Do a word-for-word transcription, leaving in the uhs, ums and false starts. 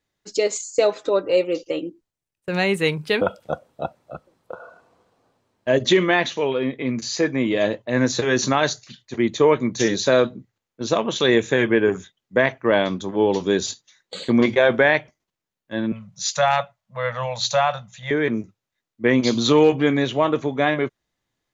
just self-taught everything. It's amazing. Jim? uh, Jim Maxwell in, in Sydney, uh, and it's, it's nice to be talking to you. So there's obviously a fair bit of background to all of this. Can we go back and start where it all started for you in being absorbed in this wonderful game of